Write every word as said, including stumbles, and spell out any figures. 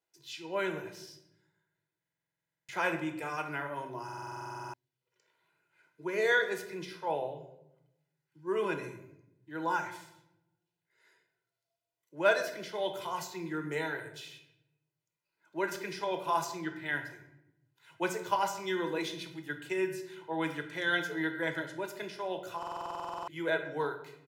It's joyless. Try to be God in our own lives. Where is control ruining your life? What is control costing your marriage? What is control costing your parenting? What's it costing your relationship with your kids or with your parents or your grandparents? What's control costing you at work?